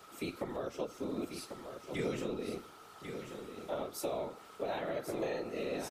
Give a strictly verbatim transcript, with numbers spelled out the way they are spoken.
feed commercial foods, usually, usually. Um, so what I recommend is